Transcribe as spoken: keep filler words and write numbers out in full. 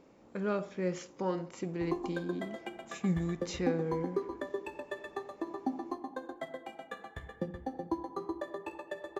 a lot of responsibility, future.